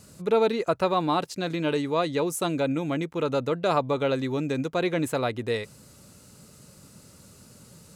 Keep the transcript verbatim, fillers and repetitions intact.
February ಅಥವಾ ಮಾರ್ಚ್ನಲ್ಲಿ ನಡೆಯುವ ಯೌಸಂಗ್ ಅನ್ನು ಮಣಿಪುರದ ದೊಡ್ಡ ಹಬ್ಬಗಳಲ್ಲಿ ಒಂದೆಂದು ಪರಿಗಣಿಸಲಾಗಿದೆ.